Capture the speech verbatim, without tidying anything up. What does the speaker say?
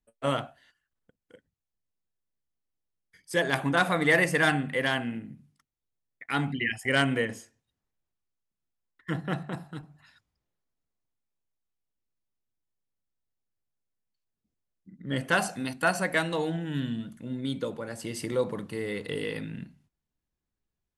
Nada. O sea, las juntadas familiares eran, eran amplias, grandes. Me estás, me estás sacando un, un mito, por así decirlo, porque eh,